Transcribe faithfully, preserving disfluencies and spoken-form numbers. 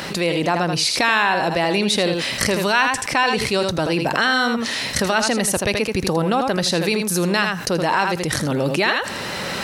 וירידה במשקל, הבעלים של חברת קל לחיות בריא בעם, חברה שמספקת פתרונות המשלבים תזונה, תודעה וטכנולוגיה.